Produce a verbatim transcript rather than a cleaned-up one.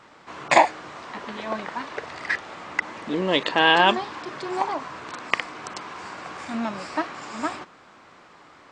วิดีโออยู่ปะยิ้มหน่อยครับจริงๆแล้วมันมันมีปะ